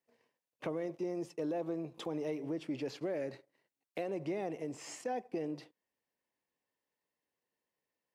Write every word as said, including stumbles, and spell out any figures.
Corinthians eleven twenty-eight, which we just read, and again in Second